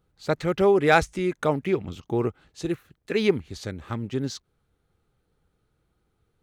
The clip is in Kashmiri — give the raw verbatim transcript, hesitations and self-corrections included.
ستَہٲٹھو ریاستی کاونٹیو منٛزٕ کوٚر صرف ترٛیٚیِم حصن ہم جنس